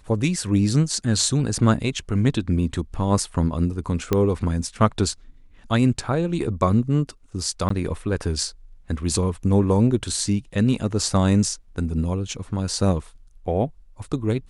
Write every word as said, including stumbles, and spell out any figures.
For these reasons, as soon as my age permitted me to pass from under the control of my instructors, I entirely abandoned the study of letters and resolved no longer to seek any other science than the knowledge of myself or of the Great